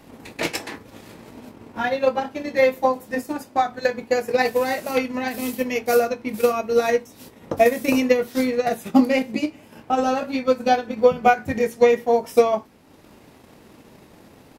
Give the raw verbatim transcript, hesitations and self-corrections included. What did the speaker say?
And you know, back in the day, folks, this was popular because, like, right now, even right now in Jamaica, a lot of people don't have lights, everything in their freezer. So maybe a lot of people's gonna be going back to this way, folks. So